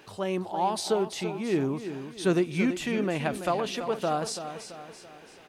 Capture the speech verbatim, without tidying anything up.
claim also to you, so that you too may have fellowship with us.